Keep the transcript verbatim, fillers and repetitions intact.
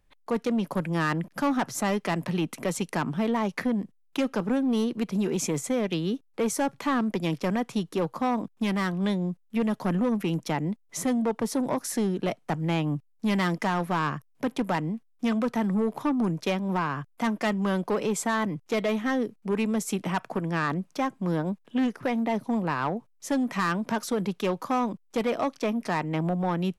ก็จะมีคนงานเข้าหับใช้การผลิตกสิกรรมให้หลายขึ้นเกี่ยวกับเรื่องนี้วิทยุเอเชียเสรีได้สอบถามเป็นอย่างเจ้าหน้าที่เกี่ยวข้องยะนางหนึ่งอยู่นครหลวงเวียงจันทน์ซึ่งบ่ประสงค์ออกสื่อและตำแหน่งยะนางกล่าวว่าปัจจุบันยังบ่ทันรู้ข้อมูลแจ้งว่าทางการเมืองโกเอซานจะได้ให้บุริมสิทธิ์รับคนงานจากเมืองหรือแขวงใดของลาวซึ่งทางภาคส่วนที่เกี่ยวข้องจะได้ออกแจ้งการในมุมมอนี้